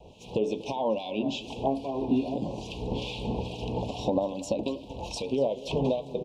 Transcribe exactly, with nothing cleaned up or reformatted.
there's a power outage. Uh, uh, yeah. Hold on one second. So here I've turned off the